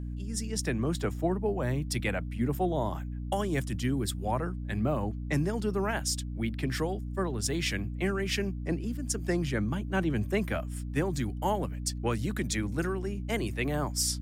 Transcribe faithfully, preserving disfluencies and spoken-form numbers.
Easiest and most affordable way to get a beautiful lawn. All you have to do is water and mow, and they'll do the rest. Weed control, fertilization, aeration, and even some things you might not even think of. They'll do all of it, while you can do literally anything else.